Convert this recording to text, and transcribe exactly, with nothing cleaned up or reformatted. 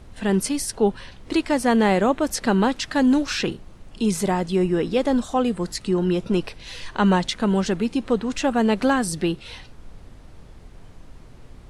Francisku prikazana je robotska mačka Nushi. Izradio ju je jedan hollywoodski umjetnik, a mačka može biti podučavana glazbi.